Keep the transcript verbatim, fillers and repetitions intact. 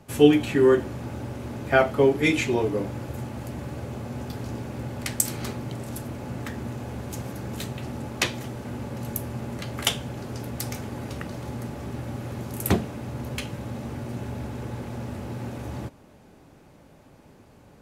fully cured Hapco H logo.